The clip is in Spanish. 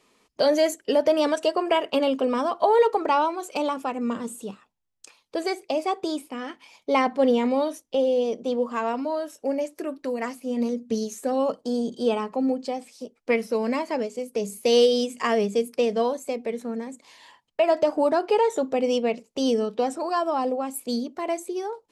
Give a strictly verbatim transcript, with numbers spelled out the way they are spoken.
Entonces, lo teníamos que comprar en el colmado o lo comprábamos en la farmacia. Entonces, esa tiza la poníamos, eh, dibujábamos una estructura así en el piso y, y era con muchas ge- personas, a veces de seis, a veces de doce personas, pero te juro que era súper divertido. ¿Tú has jugado algo así parecido?